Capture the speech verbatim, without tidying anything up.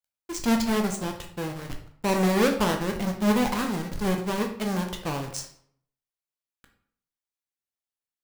Detail was left forward, while Mary Barber and Eva Allen played right and left guards.